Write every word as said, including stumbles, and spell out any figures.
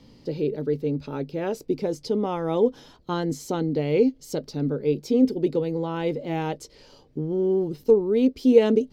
to Hate Everything podcast, because tomorrow on Sunday, September eighteenth, we'll be going live at three p.m.